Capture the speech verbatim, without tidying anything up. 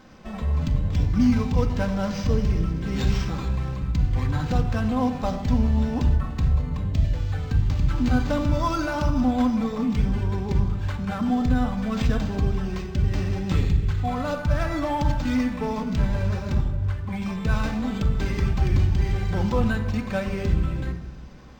Mio kotanga soyembesa onazaka no partout natambola mononyo namona mwasi aboye on l'appelle l'anti bonheur wigani bebe bongo natika ye